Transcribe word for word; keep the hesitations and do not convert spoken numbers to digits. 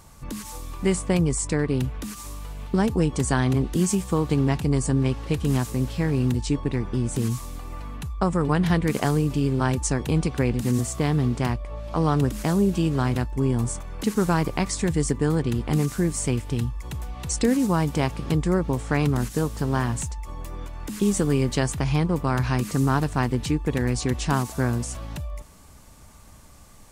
This thing is sturdy. Lightweight design and easy folding mechanism make picking up and carrying the Jupiter easy. Over one hundred L E D lights are integrated in the stem and deck, along with L E D light-up wheels, to provide extra visibility and improve safety. Sturdy wide deck and durable frame are built to last. Easily adjust the handlebar height to modify the Jupiter as your child grows.